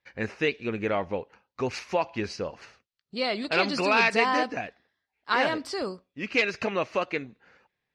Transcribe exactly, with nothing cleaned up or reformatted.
and think you're going to get our vote. Go fuck yourself. Yeah, you can't just do a dab. And I'm glad they did that. I yeah. am too. You can't just come to fucking